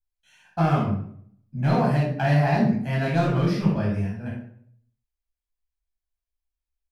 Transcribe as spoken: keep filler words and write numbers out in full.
Um, no, I had I hadn't, and I got emotional by the end. I